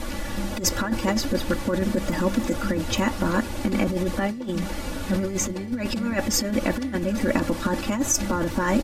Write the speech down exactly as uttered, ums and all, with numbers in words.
This podcast was recorded with the help of the Craig chatbot and edited by me. I release a new regular episode every Monday through Apple Podcasts, Spotify,